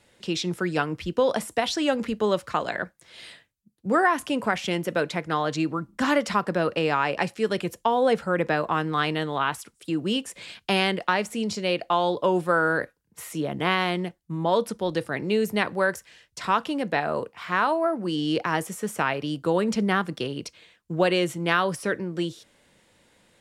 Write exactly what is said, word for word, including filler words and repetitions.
for young people, especially young people of color. We're asking questions about technology. We're got to talk about A I. I feel like it's all I've heard about online in the last few weeks. And I've seen Sinead all over C N N, multiple different news networks, talking about how are we as a society going to navigate what is now certainly